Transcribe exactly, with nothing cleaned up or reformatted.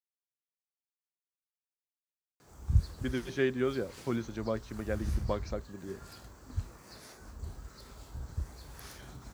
Bir de bir şey diyoruz ya, polis acaba kime geldi gidip baksak mı diye.